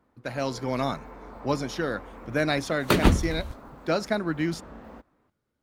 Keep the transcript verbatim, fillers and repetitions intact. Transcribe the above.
what the hell's going on. Wasn't sure, but then I started kind of seeing it does kind of reduce